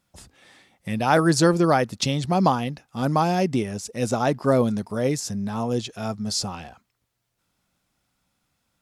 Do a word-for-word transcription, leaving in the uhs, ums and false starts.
And I reserve the right to change my mind on my ideas as I grow in the grace and knowledge of Messiah.